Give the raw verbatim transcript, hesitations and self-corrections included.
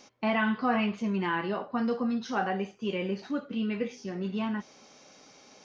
Era ancora in seminario quando cominciò ad allestire le sue prime versioni di Anacreonte.